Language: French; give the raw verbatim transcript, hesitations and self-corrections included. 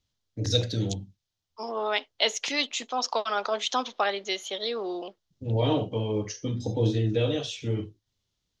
Exactement. Ouais, ouais, ouais. Est-ce que tu penses qu'on a encore du temps pour parler des séries ou... Ouais, on peut, tu peux me proposer une dernière si tu veux.